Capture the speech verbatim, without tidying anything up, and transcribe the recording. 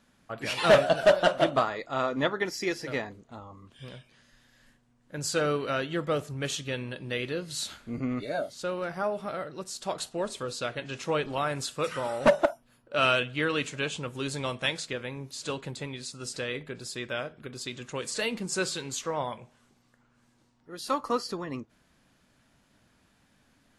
uh, goodbye. Uh, never going to see us again. Um, yeah. And so uh, you're both Michigan natives. Mm-hmm. Yeah. So uh, how? Uh, let's talk sports for a second. Detroit Lions football, uh, yearly tradition of losing on Thanksgiving, still continues to this day. Good to see that. Good to see Detroit staying consistent and strong. We were so close to winning.